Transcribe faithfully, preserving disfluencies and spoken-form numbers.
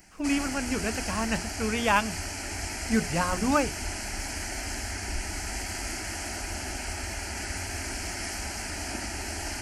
พรุ่งนี้มันวันหยุดราชการนะดูหรือยังหยุดยาวด้วย